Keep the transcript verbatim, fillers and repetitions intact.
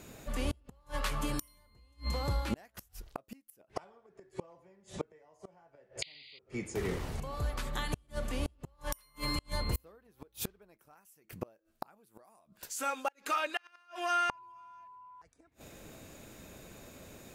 Next, a pizza. I went with the twelve inch, but they also have a ten foot pizza here. Third is what should have been a classic, but I was robbed. Somebody call nine one one! I can't...